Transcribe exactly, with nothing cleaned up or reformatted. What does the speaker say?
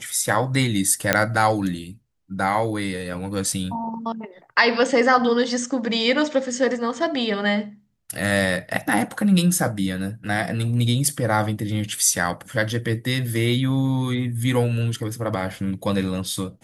artificial deles, que era a DALL-E. DALL-E, alguma coisa assim. Olha. Aí vocês, alunos, descobriram, os professores não sabiam, né? É, é, na época ninguém sabia, né? Na- nin- Ninguém esperava inteligência artificial. O ChatGPT veio e virou o mundo de cabeça para baixo quando ele lançou.